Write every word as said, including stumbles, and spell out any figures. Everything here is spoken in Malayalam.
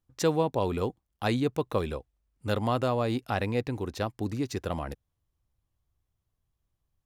ഉച്ചവ്വ പൗലോ അയ്യപ്പ കൊയ്ലോ നിർമ്മാതാവായി അരങ്ങേറ്റം കുറിച്ച പുതിയ ചിത്രമാണിത്.